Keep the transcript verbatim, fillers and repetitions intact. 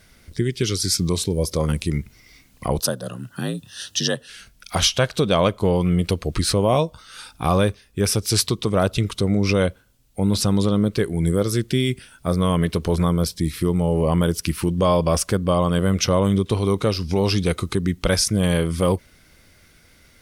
Ty viete, že si sa doslova stal nejakým outsiderom, hej? Čiže až takto ďaleko on mi to popisoval, ale ja sa cez toto vrátim k tomu, že ono samozrejme tie univerzity, a znova my to poznáme z tých filmov americký futbal, basketbal a neviem čo, ale oni do toho dokážu vložiť ako keby presne veľkú